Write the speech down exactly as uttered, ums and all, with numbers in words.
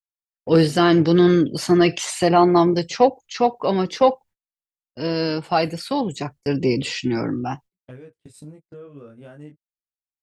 O yüzden bunun sana kişisel anlamda çok çok ama çok e, faydası olacaktır diye düşünüyorum ben. Evet, kesinlikle öyle. Yani